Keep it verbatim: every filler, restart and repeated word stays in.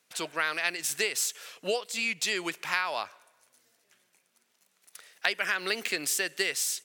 ground, and it's this: what do you do with power? Abraham Lincoln said this: